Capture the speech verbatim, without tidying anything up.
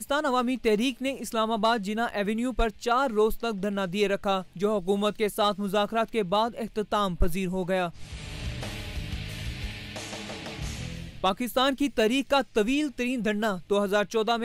पाकिस्तान अवामी तहरीक ने इस्लामाबाद जिना एवेन्यू पर चार रोज तक धरना दिए रखा, जो हुकूमत के साथ मुज़ाकरात के बाद इख्तिताम पजीर हो गया। पाकिस्तान की तारीख का तवील तरीन धरना दो हजार चौदह में